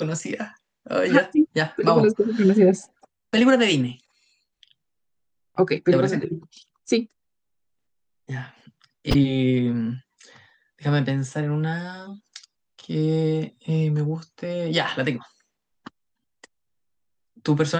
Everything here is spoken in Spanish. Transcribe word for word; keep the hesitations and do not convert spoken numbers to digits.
Conocida. Oh, ya, sí, ya, vamos. Películas conocidas. Películas de Disney. Ok, películas de Disney. Sí. Ya. Y déjame pensar en una que eh, me guste. Ya, la tengo. Tu personaje